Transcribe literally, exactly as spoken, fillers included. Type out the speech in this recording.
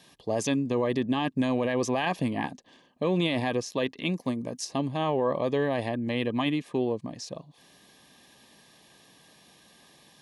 pleasant, though I did not know what I was laughing at. Only I had a slight inkling that somehow or other I had made a mighty fool of myself.